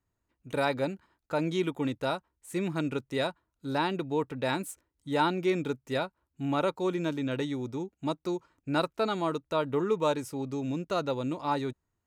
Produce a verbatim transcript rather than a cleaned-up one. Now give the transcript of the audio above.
Dragon, ಕಂಗೀಲು ಕುಣಿತ, ಸಿಂಹ ನೃತ್ಯ, land boat dance, ಯಾನ್ಗೆ ನೃತ್ಯ, ಮರಕೋಲಿನಲ್ಲಿ ನಡೆಯುವುದು ಮತ್ತು ನರ್ತನ ಮಾಡುತ್ತಾ ಡೊಳ್ಳು ಬಾರಿಸುವುದು ಮುಂತಾದವನ್ನು ಆಯೋಜಿಸಲಾಗಿದೆ.